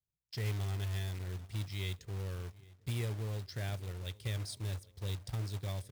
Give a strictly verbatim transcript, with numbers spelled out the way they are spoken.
Jay Monahan or the P G A Tour, or be a world traveler. Like Cam Smith played tons of golf